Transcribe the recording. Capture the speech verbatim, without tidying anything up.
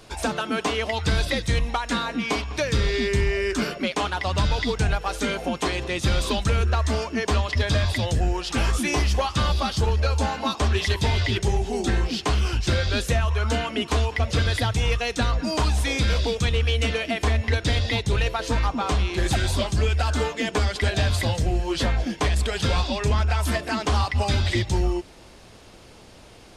Certains me diront que c'est une banalité, mais en attendant beaucoup de nafras se font tuer. Tes yeux sont bleus, ta peau est blanche, tes lèvres sont rouges. Si je vois un facho devant moi, obligé faut qu'il bouge. Je me sers de mon micro comme je me servirais d'un Uzi pour éliminer le F N, le Pen et tous les fachos à Paris. Tes yeux sont bleus, ta peau est blanche, tes lèvres sont rouges. Qu'est-ce que je vois au loin dans cet un drapeau qui bouge?